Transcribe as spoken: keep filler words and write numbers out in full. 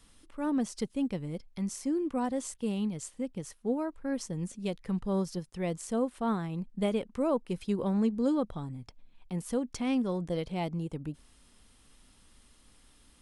promised to think of it, and soon brought a skein as thick as four persons, yet composed of thread so fine that it broke if you only blew upon it, and so tangled that it had neither beginning